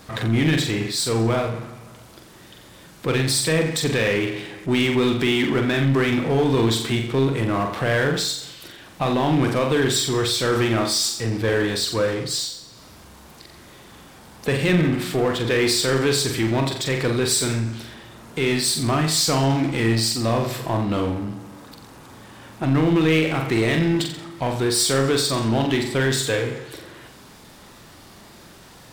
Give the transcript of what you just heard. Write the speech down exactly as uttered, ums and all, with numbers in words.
community so well. But instead today we will be remembering all those people in our prayers, along with others who are serving us in various ways. The hymn for today's service, if you want to take a listen, is "My Song is Love Unknown." And normally at the end of this service on Maundy Thursday,